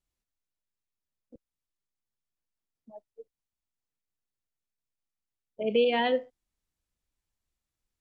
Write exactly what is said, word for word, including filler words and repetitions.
अरे यार,